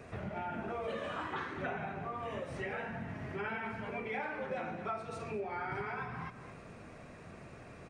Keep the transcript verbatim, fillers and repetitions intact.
Nah, terus, terus ya. Nah, kemudian udah bakso semua.